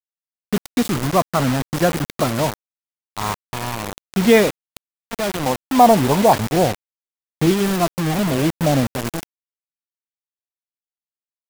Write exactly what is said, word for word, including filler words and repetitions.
티켓을 누가 파느냐, 기자들이 팔아요. 아, 그게 뭐 삼만 원 이런 게 아니고 개인 같은 경우는 뭐 오십만 원짜리